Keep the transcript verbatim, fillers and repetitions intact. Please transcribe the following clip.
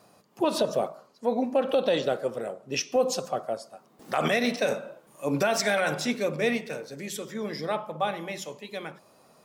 Pot să fac. Vă cumpăr tot aici dacă vreau. Deci pot să fac asta. Dar merită? Îmi dați garanții că merită să vii să fiu înjurat pe banii mei sau fiica mea?